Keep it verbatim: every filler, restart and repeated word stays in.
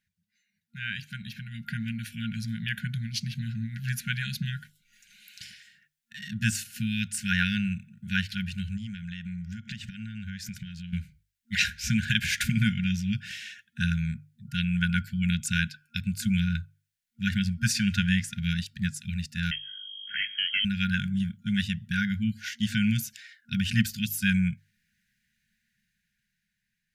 Ja, ich bin, ich bin überhaupt kein Wandefreund, also mit mir könnte man es nicht machen. Wie sieht es bei dir aus, Marc? Bis vor zwei Jahren war ich, glaube ich, noch nie in meinem Leben wirklich wandern, höchstens mal so, so eine halbe Stunde oder so. Ähm, dann während der Corona-Zeit ab und zu mal war ich mal so ein bisschen unterwegs, aber ich bin jetzt auch nicht der Wanderer, der irgendwie irgendwelche Berge hochstiefeln muss. Aber ich liebe es trotzdem,